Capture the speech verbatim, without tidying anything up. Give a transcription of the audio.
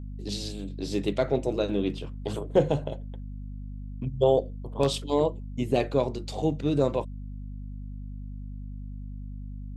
j'étais pas content de la nourriture. Non, franchement, ils accordent trop peu d'importance.